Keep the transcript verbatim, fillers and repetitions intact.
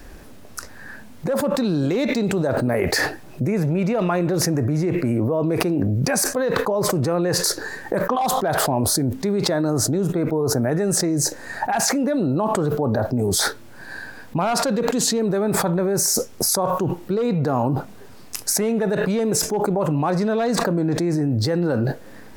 Therefore, till late into that night, these media minders in the B J P were making desperate calls to journalists across platforms in T V channels, newspapers and agencies, asking them not to report that news. Maharashtra Deputy C M Devendra Fadnavis sought to play it down, saying that the P M spoke about marginalized communities in general